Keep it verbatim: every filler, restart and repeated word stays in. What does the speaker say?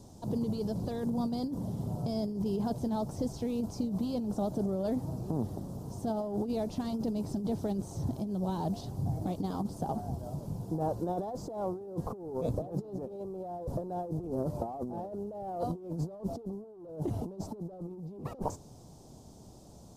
happened to be the third woman in the Hudson Elks history to be an Exalted Ruler. Hmm. So we are trying to make some difference in the lodge right now. So. Now, now that sounds real cool. That just gave me a, an idea. I am now the Exalted Ruler, Mister W G.